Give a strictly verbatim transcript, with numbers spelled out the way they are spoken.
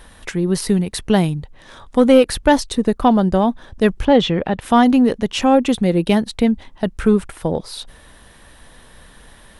was soon explained, for they expressed to the commandant their pleasure at finding that the charges made against him had proved false.